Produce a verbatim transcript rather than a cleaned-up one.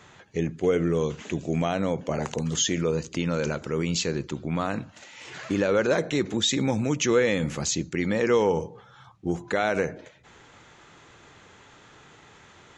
el pueblo tucumano para conducir los destinos de la provincia de Tucumán. Y la verdad que pusimos mucho énfasis. Primero, buscar